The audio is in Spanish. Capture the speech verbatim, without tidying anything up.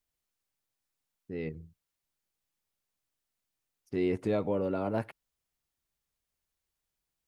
Sí, sí, estoy de acuerdo. La verdad es